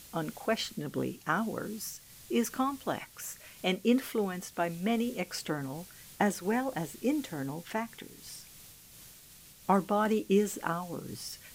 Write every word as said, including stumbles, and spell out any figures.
unquestionably ours, is complex and influenced by many external as well as internal factors. Our body is ours,